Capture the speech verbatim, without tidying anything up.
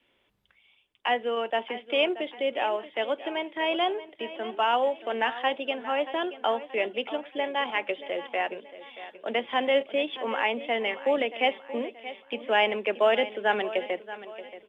Also das System besteht aus Ferrozementteilen, die zum Bau von nachhaltigen Häusern auch für Entwicklungsländer hergestellt werden. Und es handelt sich um einzelne hohle Kästen, die zu einem Gebäude zusammengesetzt sind.